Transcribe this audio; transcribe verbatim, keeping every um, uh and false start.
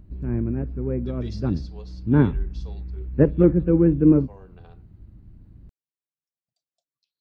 time, and that's the way God has done it. Now, let's look at the wisdom of